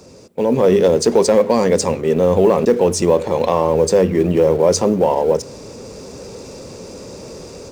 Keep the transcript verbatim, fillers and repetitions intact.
我諗喺誒即係國際關係嘅層面啦，好難一個字話強硬或者係軟弱或者親華或者。